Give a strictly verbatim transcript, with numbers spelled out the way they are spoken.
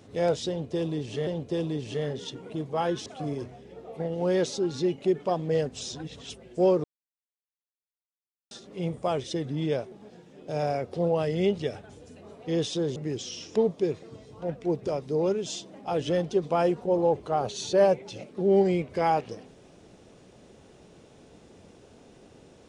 essa inteligência, inteligência que vai que com esses equipamentos foram em parceria é, com a Índia, esses supercomputadores, a gente vai colocar sete, um em cada.